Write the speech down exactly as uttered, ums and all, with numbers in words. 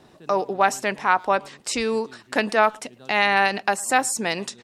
Western Papua to conduct an assessment